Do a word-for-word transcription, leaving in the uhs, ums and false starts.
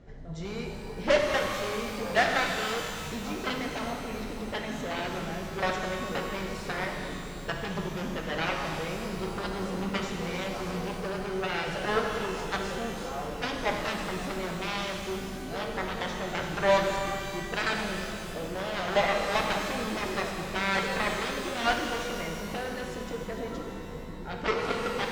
de refletir que o debater e de implementar uma política diferenciada, né? Logicamente não depende só depende do governo federal também, de todos os investimentos, de todos os outros assuntos tão importantes como saneamento, né? Como a questão das drogas que trazem né, locação nos nossos hospitais, problemas de maior investimento. Então é nesse sentido que a gente acredita